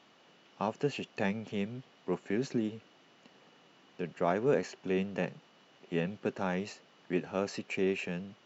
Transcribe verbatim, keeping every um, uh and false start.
after she thanked him profusely the driver explained that he empathised with her situation